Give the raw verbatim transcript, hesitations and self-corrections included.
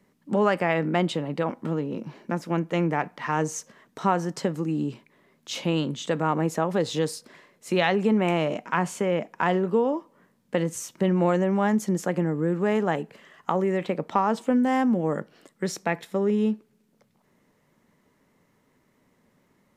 well, like I mentioned, I don't really, that's one thing that has positively changed about myself. It's just, si alguien me hace algo, but it's been more than once, and it's like in a rude way, like I'll either take a pause from them or respectfully